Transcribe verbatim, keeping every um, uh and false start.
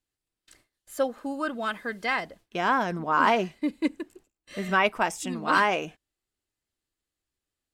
So who would want her dead? Yeah, and why? Is my question. Why?